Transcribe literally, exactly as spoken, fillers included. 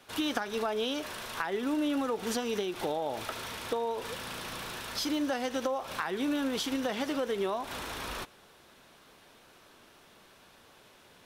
토끼 다기관이 알루미늄으로 구성이 되어 있고 또 실린더 헤드도 알루미늄 실린더 헤드거든요.